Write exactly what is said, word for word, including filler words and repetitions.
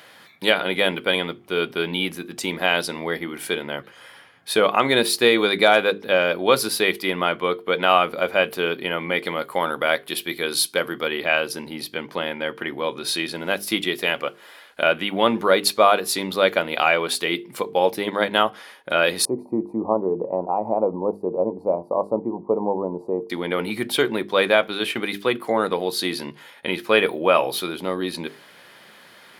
Yeah, and again, depending on the, the, the needs that the team has and where he would fit in there. So I'm going to stay with a guy that uh, was a safety in my book, but now I've I've had to you know make him a cornerback just because everybody has, and he's been playing there pretty well this season, and that's T J Tampa. Uh, the one bright spot, it seems like, on the Iowa State football team right now. Uh, he's six two, two hundred, and I had him listed. I think I saw some people put him over in the safety window, and he could certainly play that position, but he's played corner the whole season, and he's played it well, so there's no reason to